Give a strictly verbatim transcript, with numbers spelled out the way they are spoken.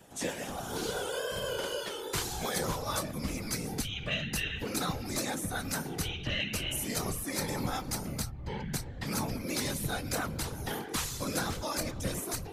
这里はmoyo wangu mimi unaumia sana, sio siri mama, naumia sana unaponitesa.